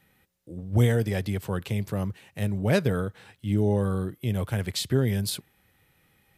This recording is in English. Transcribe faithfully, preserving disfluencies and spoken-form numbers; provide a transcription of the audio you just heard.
where the idea for it came from and whether your, you know, kind of experience